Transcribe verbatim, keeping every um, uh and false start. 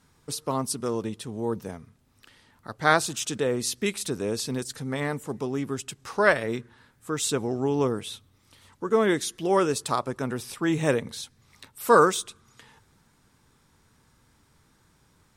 responsibility toward them. Our passage today speaks to this in its command for believers to pray for civil rulers. We're going to explore this topic under three headings. First,